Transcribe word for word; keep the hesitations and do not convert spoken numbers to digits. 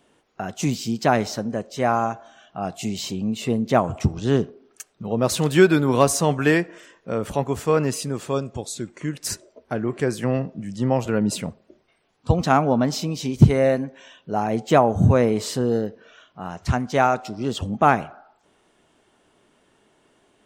啊，聚集在神的家啊，举行宣教主日。Nous remercions Dieu de nous rassembler euh, francophones et sinophones pour ce culte à l'occasion du dimanche de la mission. 通常我们星期天来教会是啊参加主日崇拜。